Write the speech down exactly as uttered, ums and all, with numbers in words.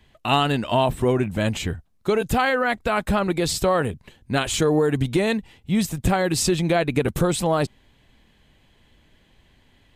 on an off-road adventure. Go to Tire Rack dot com to get started. Not sure where to begin? Use the Tire Decision Guide to get a personalized